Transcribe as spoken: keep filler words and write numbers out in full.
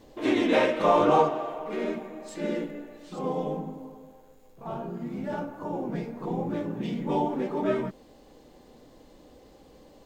Il est colo che se son pallida come, come un limone, come un